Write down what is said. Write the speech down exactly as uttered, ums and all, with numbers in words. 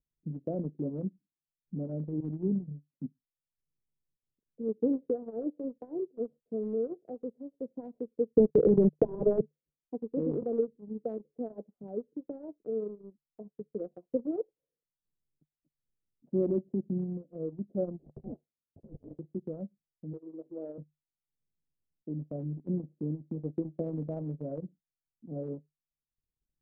Die kleine Clemens, man einfach über die Wunde. Du bist ja heute Weinbrusttrainiert, also ich hoffe, das heißt, es gibt jetzt in den Stadion. Hast du dir ja. überlegt, wie dein Pferd heißen darf und was das für das Wasser wird? So, das ist ein äh, Vita und das ist sicher. Und wenn wir nochmal auf jeden Fall nicht umstehen, es muss auf jeden Fall eine Dame sein, weil